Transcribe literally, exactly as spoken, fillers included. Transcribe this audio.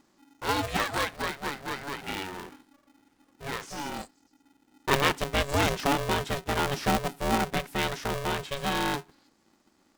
Okay, wait, wait, wait, wait, wait, yeah. Yes. And that's a big fan. Short Bunch has been on the show before. Big fan of Short Bunch. He's, uh,